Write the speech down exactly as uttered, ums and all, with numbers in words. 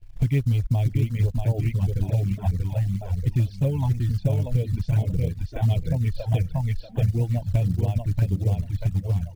Forgive me if my weakness falls like a lame lamb. It is so long since I heard the sound of it, and my tongue is stiff and will not bend lightly to the word.